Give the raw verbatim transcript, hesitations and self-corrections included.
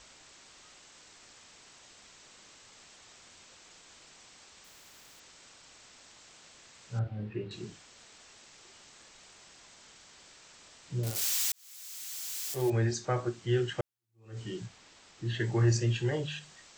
Ah, entendi. Não. Pô, mas esse papo aqui, eu te falo aqui, ele chegou recentemente.